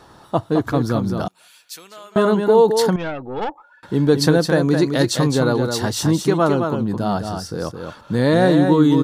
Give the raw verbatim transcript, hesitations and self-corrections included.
감사합니다. 전화하면 꼭 참여하고 임백천의 백뮤직 애청자라고 자신 있게 말할 겁니다 하셨어요. 네, 육오일